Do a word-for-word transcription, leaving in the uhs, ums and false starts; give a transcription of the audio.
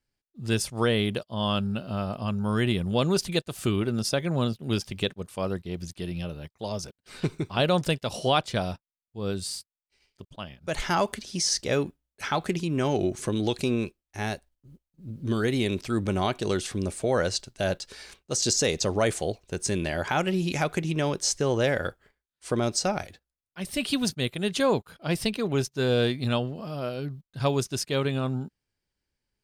this raid on uh, on Meridian. One was to get the food, and the second one was to get what Father Gabe is getting out of that closet. I don't think the Huacha was the plan. But how could he scout? How could he know from looking at Meridian through binoculars from the forest that, let's just say it's a rifle that's in there? How did he? How could he know it's still there from outside? I think he was making a joke. I think it was the, you know, uh, how was the scouting on